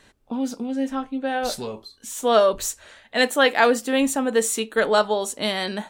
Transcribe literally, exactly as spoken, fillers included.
What was, what was I talking about? Slopes. Slopes. And it's like, I was doing some of the secret levels in